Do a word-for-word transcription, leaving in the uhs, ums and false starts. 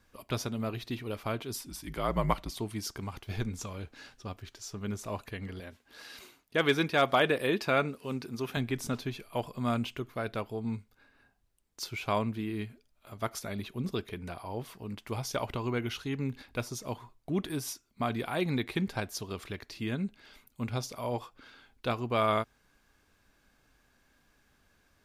Ob das dann immer richtig oder falsch ist, ist egal. Man macht es so, wie es gemacht werden soll. So habe ich das zumindest auch kennengelernt. Ja, wir sind ja beide Eltern und insofern geht es natürlich auch immer ein Stück weit darum, zu schauen, wie wachsen eigentlich unsere Kinder auf. Und du hast ja auch darüber geschrieben, dass es auch gut ist, mal die eigene Kindheit zu reflektieren und hast auch darüber